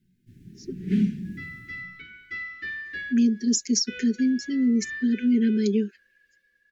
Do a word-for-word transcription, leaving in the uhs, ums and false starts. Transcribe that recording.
mientras que su cadencia de disparo era mayor.